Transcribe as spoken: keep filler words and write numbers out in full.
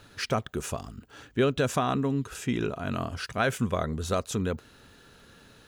Stadt gefahren. Während der Fahndung fiel einer Streifenwagenbesatzung der